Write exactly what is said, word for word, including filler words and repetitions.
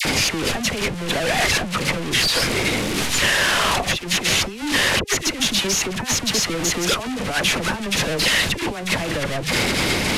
是安全业务的上合跳舞所Observation, this attention to passengers services on the branch from Hammersmith to Glen Tiger.